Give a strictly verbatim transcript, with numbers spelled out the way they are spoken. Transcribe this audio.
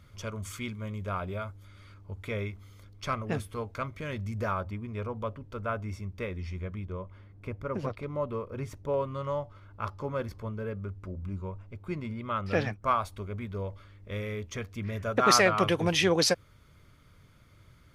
c'era un film in Italia, ok? C'hanno eh. questo campione di dati, quindi è roba tutta dati sintetici, capito? Che però in esatto. qualche modo rispondono a come risponderebbe il pubblico, e quindi gli mandano sì, in sì. pasto, capito? Eh, certi metadata. E questo è appunto, come dicevo, questa